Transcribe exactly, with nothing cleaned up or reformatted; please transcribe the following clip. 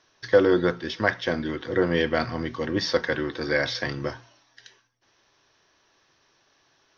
Fészkelődött és megcsendült örömében, amikor visszakerült az erszénybe.